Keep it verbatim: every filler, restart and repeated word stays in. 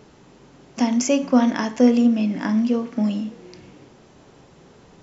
Tan Teck Guan Arthur Lim and Ang Yoke Mooi